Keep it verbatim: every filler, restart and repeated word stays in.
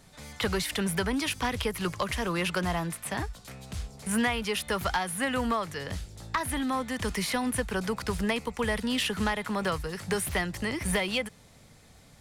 Czegoś, w czym zdobędziesz parkiet lub oczarujesz go na randce? Znajdziesz to w Azylu Mody. Azyl Mody to tysiące produktów najpopularniejszych marek modowych, dostępnych za jeden